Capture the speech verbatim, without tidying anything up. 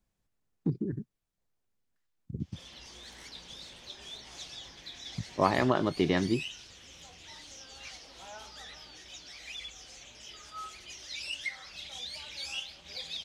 Ủa, em mượn một tỷ để làm gì?